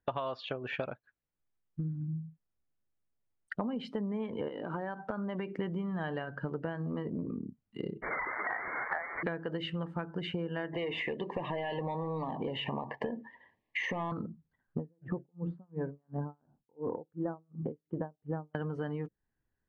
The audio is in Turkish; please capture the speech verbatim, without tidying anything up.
Daha az çalışarak. Hı hı. Ama işte ne hayattan ne beklediğinle alakalı. Ben bir arkadaşımla farklı şehirlerde yaşıyorduk ve hayalim onunla yaşamaktı. Şu an mesela çok umursamıyorum yani o, o plan eskiden planlarımız hani yurt